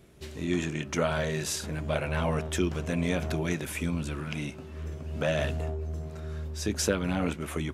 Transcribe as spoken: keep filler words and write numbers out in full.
It usually dries in about an hour or two, but then you have to wait. The fumes are really bad. Six, seven hours before you